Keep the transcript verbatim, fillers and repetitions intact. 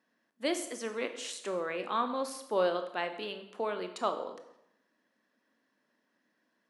This is a rich story, almost spoiled by being poorly told.